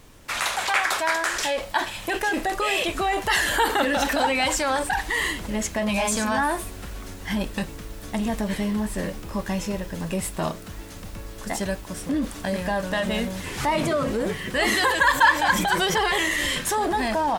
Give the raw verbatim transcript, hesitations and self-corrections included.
はい、あ、よかった、声聞こえた。よろしくお願いします。よろしくお願いします。はい、ありがとうございます。公開収録のゲスト、こちらこそ、うん、ありがとうございます。大丈夫？大丈夫。ずっと喋る。そう、なんか、は